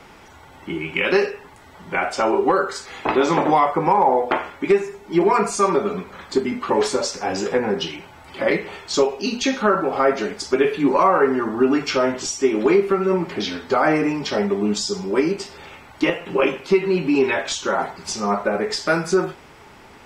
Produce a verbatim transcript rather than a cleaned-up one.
You get it? That's how it works. It doesn't block them all because you want some of them to be processed as energy. Okay? So eat your carbohydrates, but if you are and you're really trying to stay away from them because you're dieting, trying to lose some weight, get white kidney bean extract. It's not that expensive.